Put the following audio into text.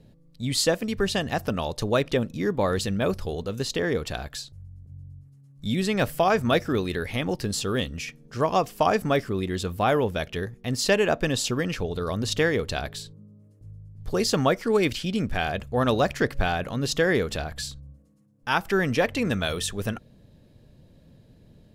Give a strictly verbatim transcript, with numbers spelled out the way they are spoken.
Use seventy percent ethanol to wipe down ear bars and mouth hold of the stereotax. Using a five microliter Hamilton syringe, draw up five microliters of viral vector and set it up in a syringe holder on the stereotax. Place a microwaved heating pad or an electric pad on the stereotax. After injecting the mouse with an